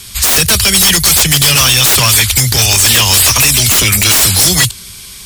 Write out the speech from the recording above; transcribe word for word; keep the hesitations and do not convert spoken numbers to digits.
Cet après-midi, le coach Émilien Larrière sera avec nous pour revenir parler donc de ce gros week-end.